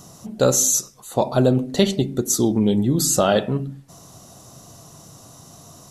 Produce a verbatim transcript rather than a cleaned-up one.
dass vor allem technikbezogene Newsseiten